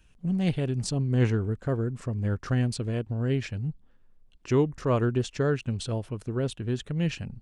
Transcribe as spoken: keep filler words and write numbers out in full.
When they had in some measure recovered from their trance of admiration, Job Trotter discharged himself of the rest of his commission,